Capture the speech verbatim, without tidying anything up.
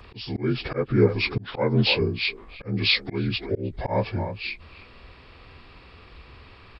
was the least happy of his contrivances, and displeased all parties.